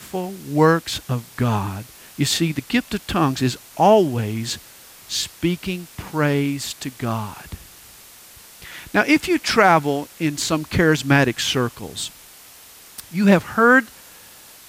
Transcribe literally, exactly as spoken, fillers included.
wonderful works of God. You see, the gift of tongues is always speaking praise to God. Now, if you travel in some charismatic circles, you have heard